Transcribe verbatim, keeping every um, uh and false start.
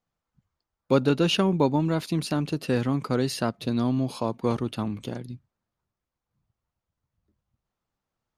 با داداشم و بابام رفتیم سمت تهران، کارای ثبت نام و خوابگاه رو تموم کردیم.